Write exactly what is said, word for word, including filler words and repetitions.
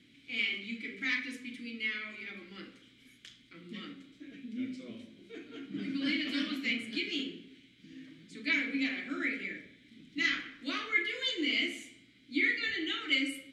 And you can practice between now, you have a month. A month. That's all. We believe it's almost Thanksgiving. So we gotta, we gotta hurry here. Now, while we're doing this, you're gonna notice